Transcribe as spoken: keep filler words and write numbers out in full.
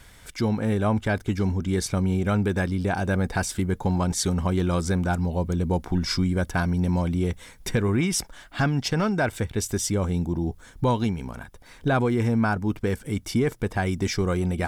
جمعه اعلام کرد که جمهوری اسلامی ایران به دلیل عدم تصویب کنوانسیون‌های لازم در مقابله با پولشویی و تأمین مالی تروریسم همچنان در فهرست سیاه این گروه باقی می‌ماند. لوایح مربوط به اف ای تی اف به تایید شورای نگهبان